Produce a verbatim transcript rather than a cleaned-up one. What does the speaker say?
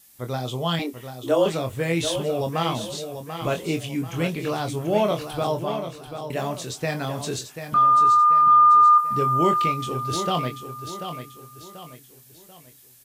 a glass of wine, those are very small amounts. But if you drink a glass of water, twelve ounces, ten ounces, ten ounces, the workings of the stomach, of the stomach, of the stomach.